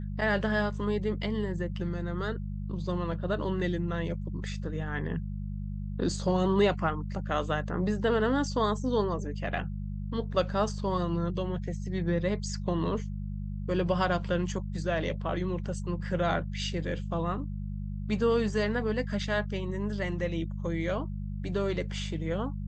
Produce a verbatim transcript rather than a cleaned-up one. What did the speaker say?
Herhalde hayatımda yediğim en lezzetli menemen bu zamana kadar onun elinden yapılmıştır yani. Böyle soğanlı yapar mutlaka zaten. Bizde menemen soğansız olmaz bir kere. Mutlaka soğanı, domatesi, biberi hepsi konur. Böyle baharatlarını çok güzel yapar. Yumurtasını kırar, pişirir falan. Bir de o üzerine böyle kaşar peynirini rendeleyip koyuyor. Bir de öyle pişiriyor.